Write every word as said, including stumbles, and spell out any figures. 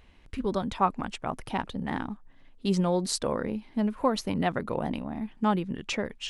People don't talk much about the captain now. He's an old story, and of course they never go anywhere, not even to church.